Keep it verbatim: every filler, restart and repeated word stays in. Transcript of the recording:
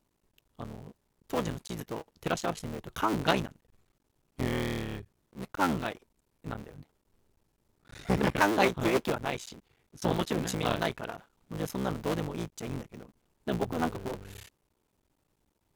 あの当時の地図と照らし合わせてみると関外なんだよ。へえ。関外なんだよね。でも関外っていう駅はないし、そのもちろん地名はないから、はい、でそんなのどうでもいいっちゃいいんだけど、でも僕なんかこう